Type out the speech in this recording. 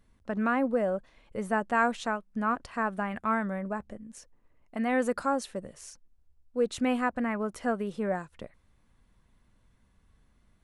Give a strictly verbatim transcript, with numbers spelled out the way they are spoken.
But my will is that thou shalt not have thine armour and weapons, and there is a cause for this, which mayhappen I will tell thee hereafter.